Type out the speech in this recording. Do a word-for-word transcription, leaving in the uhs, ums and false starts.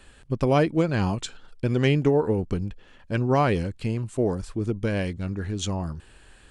But the light went out, and the main door opened, and Raya came forth with a bag under his arm.